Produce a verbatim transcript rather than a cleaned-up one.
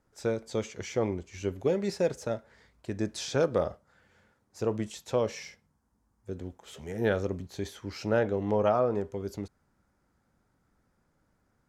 chcę coś osiągnąć. Że w głębi serca, kiedy trzeba zrobić coś według sumienia, zrobić coś słusznego, moralnie, powiedzmy,